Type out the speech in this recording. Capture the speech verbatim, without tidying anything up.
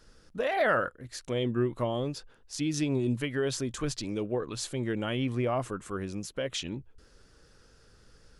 "There!" exclaimed Root Collins, seizing and vigorously twisting the wartless finger naively offered for his inspection.